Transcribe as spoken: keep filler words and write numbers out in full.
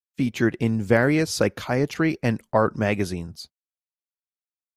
featured in various psychiatry and art magazines.